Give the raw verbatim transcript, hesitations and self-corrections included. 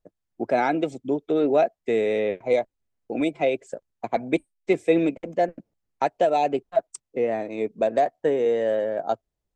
وكان عندي فضول طول الوقت آه، هي ومين هيكسب. فحبيت الفيلم جدا. حتى بعد كده يعني بدأت آه،